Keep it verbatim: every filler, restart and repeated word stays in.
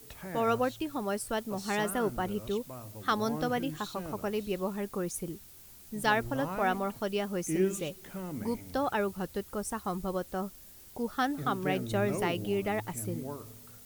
পৰৱৰ্তী সময়ছোৱাত মহাৰাজা উপাধিটো সামন্তবাদী শাসকসকলে ব্যৱহাৰ কৰিছিল, যাৰ ফলত পৰামৰ্শ দিয়া হৈছিল যে গুপ্ত আৰু ঘটোৎকচা সম্ভৱতঃ কুশান সাম্ৰাজ্যৰ জাইগিৰদাৰ আছিল।